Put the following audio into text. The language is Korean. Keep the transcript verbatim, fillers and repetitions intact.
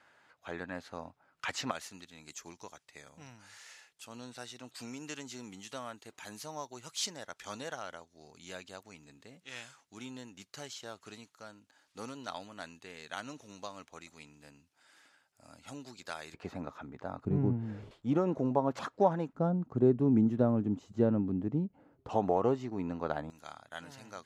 관련해서 같이 말씀드리는 게 좋을 것 같아요. 음. 저는 사실은 국민들은 지금 민주당한테 반성하고 혁신해라, 변해라라고 이야기하고 있는데 예. 우리는 네 탓이야. 그러니까 너는 나오면 안 돼라는 공방을 벌이고 있는 어, 형국이다 이렇게 생각합니다. 그리고 음. 이런 공방을 자꾸 하니까 그래도 민주당을 좀 지지하는 분들이 더 멀어지고 있는 것 아닌가라는 음. 생각을